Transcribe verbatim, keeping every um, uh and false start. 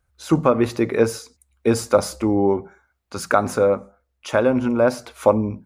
super wichtig ist, ist, dass du das Ganze challengen lässt von